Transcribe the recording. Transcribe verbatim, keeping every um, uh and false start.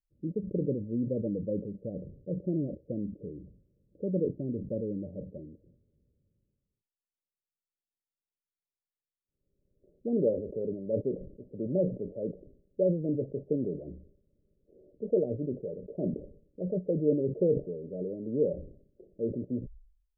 You just put a bit of reverb on the vocal track by turning up Send two, so that it sounded better in the headphones. One way of recording in Logic is to do multiple takes rather than just a single one. This allows you to create a comp, like I showed you in the record series earlier in the year, where you can see